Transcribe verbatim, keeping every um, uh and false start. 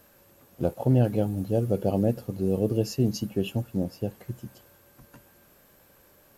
La Première Guerre mondiale va permettre de redresser une situation financière critique.